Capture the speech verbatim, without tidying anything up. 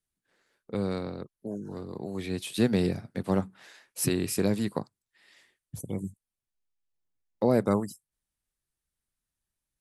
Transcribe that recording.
euh, où, euh, où j'ai étudié, mais, euh, mais voilà, c'est, c'est la vie, quoi. C'est la vie. Ouais, bah oui.